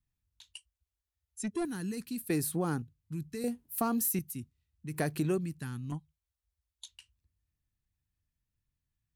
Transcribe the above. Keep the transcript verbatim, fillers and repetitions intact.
Site na Lekki Phase one rute Farm City dịka kilomita anọ.